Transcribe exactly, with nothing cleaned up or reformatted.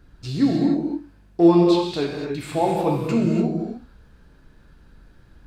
you und die Form von du